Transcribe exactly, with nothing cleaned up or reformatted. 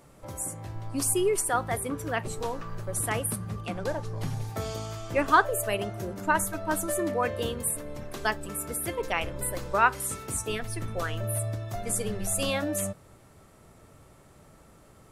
You see yourself as intellectual, precise, and analytical. Your hobbies might include crossword puzzles and board games, collecting specific items like rocks, stamps, or coins, visiting museums,